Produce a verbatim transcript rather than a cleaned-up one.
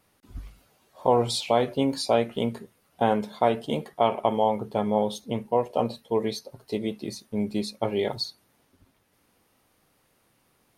Horse riding, cycling and hiking are among the most important tourist activities in these areas.